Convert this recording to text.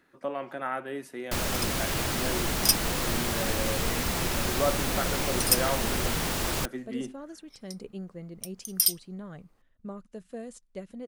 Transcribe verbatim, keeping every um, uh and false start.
طلع مكان عادي سيئة مثلا الوقت اللي بتاعك انت بتضيعه ممكن تستفيد بيه. But his father's return to England in eighteen forty-nine marked the first definite